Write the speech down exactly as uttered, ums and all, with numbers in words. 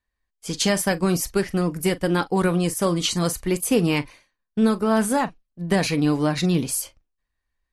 Сейчас огонь вспыхнул где-то на уровне солнечного сплетения, но глаза даже не увлажнились.